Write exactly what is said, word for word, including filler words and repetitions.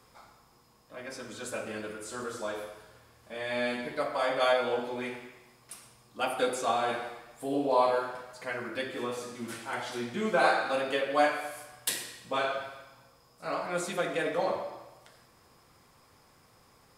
I guess it was just at the end of its service life, and picked up by a guy locally, left outside, full of water. It's kind of ridiculous that you would actually do that, let it get wet, but I don't know, I'm going to see if I can get it going.